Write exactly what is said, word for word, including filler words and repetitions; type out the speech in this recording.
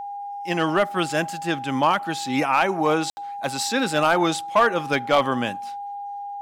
in a representative democracy, I was, as a citizen, I was part of the government.